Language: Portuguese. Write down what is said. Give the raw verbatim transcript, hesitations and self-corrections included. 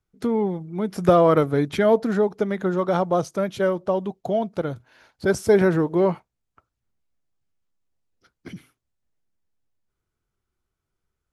Muito, muito da hora, velho. Tinha outro jogo também que eu jogava bastante, é o tal do Contra. Não sei se você já jogou.